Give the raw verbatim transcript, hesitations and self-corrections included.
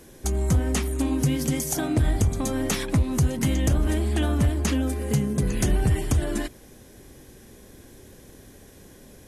On vise les sommets, ouais. On veut des lovés, lovés, lovés.